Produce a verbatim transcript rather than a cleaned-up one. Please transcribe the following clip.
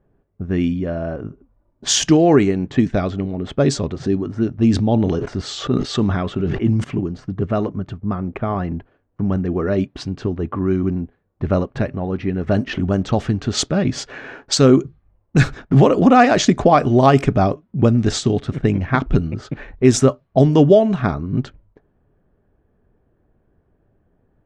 the uh, story in two thousand one: A Space Odyssey was that these monoliths have somehow sort of influenced the development of mankind from when they were apes until they grew and developed technology and eventually went off into space. So what what I actually quite like about when this sort of thing happens is that on the one hand,